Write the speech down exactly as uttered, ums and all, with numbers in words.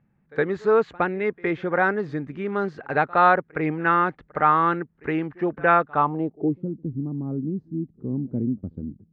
تٔمِس ٲس پننہِ پیشورانہٕ زِندگی منٛز اداکار پریم ناتھ، پران، پریم چوپڑا، کامنی کوشل تہٕ ہیما مالنی سۭتۍ کٲم کرٕنۍ پسنٛد۔